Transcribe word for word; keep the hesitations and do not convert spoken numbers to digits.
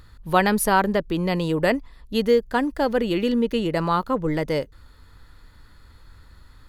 வனம் சார்ந்த பின்னணியுடன் இது கண்கவர் எழில்மிகு இடமாக உள்ளது.